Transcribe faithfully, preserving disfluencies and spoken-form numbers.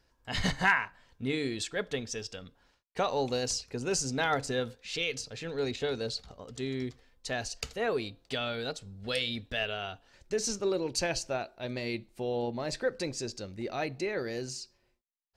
New scripting system. Cut all this, because this is narrative. Shit, I shouldn't really show this. I'll do test. There we go, that's way better. This is the little test that I made for my scripting system. The idea is,